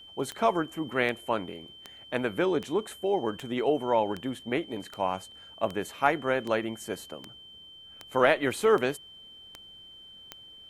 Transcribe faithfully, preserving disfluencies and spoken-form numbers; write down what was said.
was covered through grant funding, and the village looks forward to the overall reduced maintenance cost of this hybrid lighting system. For At Your Service,